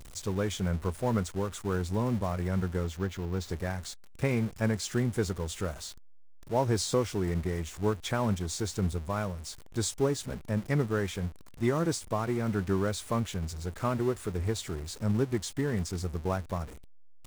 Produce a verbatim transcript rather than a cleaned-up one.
installation and performance works where his lone body undergoes ritualistic acts, pain, and extreme physical stress. While his socially engaged work challenges systems of violence, displacement, and immigration, the artist's body under duress functions as a conduit for the histories and lived experiences of the black body.